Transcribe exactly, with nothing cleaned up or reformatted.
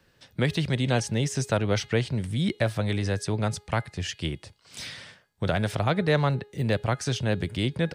möchte ich mit Ihnen als nächstes darüber sprechen, wie Evangelisation ganz praktisch geht. Und eine Frage, der man in der Praxis schnell begegnet,